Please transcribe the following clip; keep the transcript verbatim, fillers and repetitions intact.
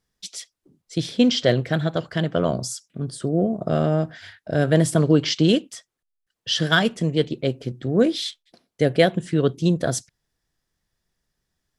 sich hinstellen kann, hat auch keine Balance. Und so, äh, äh, wenn es dann ruhig steht, schreiten wir die Ecke durch. Der Gärtenführer dient als